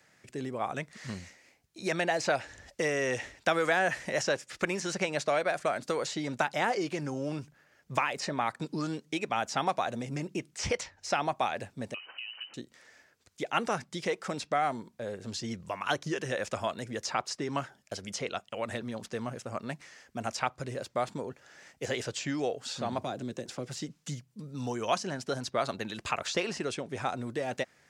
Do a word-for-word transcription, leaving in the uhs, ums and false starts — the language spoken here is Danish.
det er liberalt, ikke? Mm. Jamen altså, øh, der vil jo være, altså på den ene side, så kan Inger Støjberg-fløjen stå og sige, at der er ikke nogen vej til magten, uden ikke bare et samarbejde med, men et tæt samarbejde med den. De andre, de kan ikke kun spørge om, øh, som sige, hvor meget giver det her efterhånden, ikke? Vi har tabt stemmer, altså vi taler over en halv million stemmer efterhånden, ikke? Man har tabt på det her spørgsmål, altså efter tyve års samarbejde med Dansk Folkeparti. De må jo også et eller andet sted, han spørger sig om den lidt paradoksale situation, vi har nu, det er, at